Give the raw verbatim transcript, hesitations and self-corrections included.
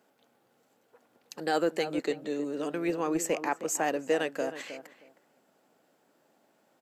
Another thing Another you can do is the only reason why we say apple cider vinegar. vinegar